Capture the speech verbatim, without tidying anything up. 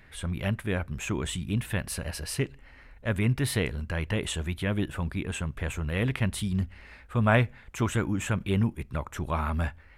som i Antwerpen så at sige indfandt sig af sig selv, er ventesalen, der i dag, så vidt jeg ved, fungerer som personalekantine, for mig tog sig ud som endnu et Nocturama,